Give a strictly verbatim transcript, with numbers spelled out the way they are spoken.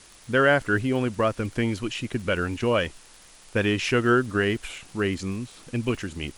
Thereafter he only brought them things which she could better enjoy, that is, sugar, grapes, raisins, and butcher's meat.